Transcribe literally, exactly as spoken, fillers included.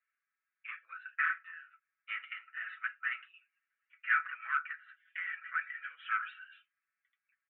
It was active in investment banking, capital markets, and financial services.